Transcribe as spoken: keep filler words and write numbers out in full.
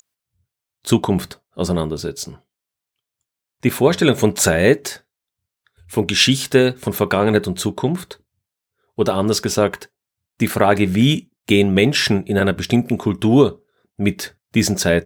Zukunft auseinandersetzen. Die Vorstellung von Zeit, von Geschichte, von Vergangenheit und Zukunft, oder anders gesagt, die Frage, wie gehen Menschen in einer bestimmten Kultur mit diesen Zeiten